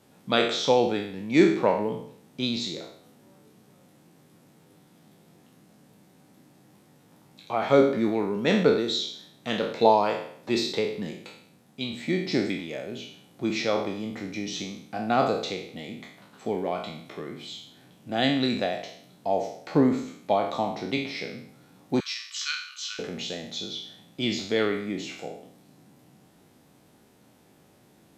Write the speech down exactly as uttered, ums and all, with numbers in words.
makes solving the new problem easier. I hope you will remember this and apply this technique. In future videos, we shall be introducing another technique for writing proofs, namely that of proof by contradiction, which in certain circumstances is very useful.